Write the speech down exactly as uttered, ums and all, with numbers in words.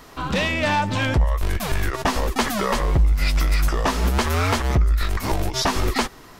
Day after